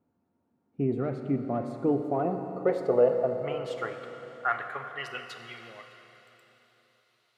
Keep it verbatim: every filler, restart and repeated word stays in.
He is rescued by Skullfire, Crystalline and Mean Streak, and accompanies them to New York.